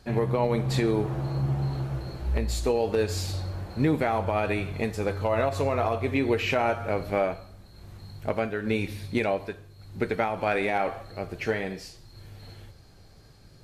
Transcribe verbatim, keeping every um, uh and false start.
And we're going to install this new valve body into the car. And I also want to, I'll give you a shot of, uh, of underneath, you know, the, with the valve body out of the trans.